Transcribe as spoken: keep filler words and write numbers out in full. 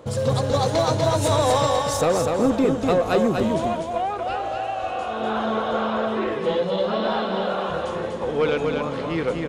Salahuddin Al-Ayyubi. أولا وأخيرا